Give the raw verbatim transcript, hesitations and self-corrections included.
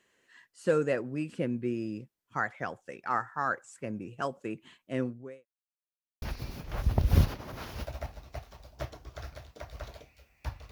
so that we can be heart healthy. Our hearts can be healthy and well.